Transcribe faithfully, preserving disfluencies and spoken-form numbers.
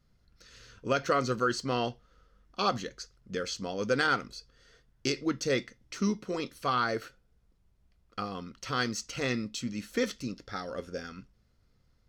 Electrons are very small objects. They're smaller than atoms. It would take two point five um, times ten to the fifteenth power of them